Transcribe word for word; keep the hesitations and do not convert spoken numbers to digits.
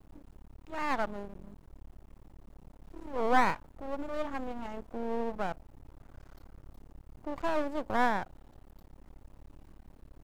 ยากอะมึงไม่รู้อะกูไม่รู้จะทำยังไงกูแบบกูแค่รู้สึกว่า